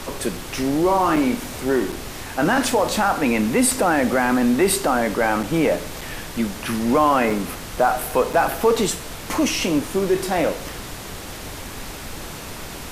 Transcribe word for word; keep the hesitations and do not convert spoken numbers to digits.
to drive through. And that's what's happening in this diagram, in this diagram here. You drive that foot. That foot is pushing through the tail.